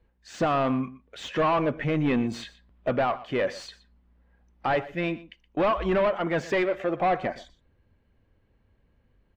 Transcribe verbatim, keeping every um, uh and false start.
some strong opinions about Kiss. I think, well, you know what? I'm going to save it for the podcast.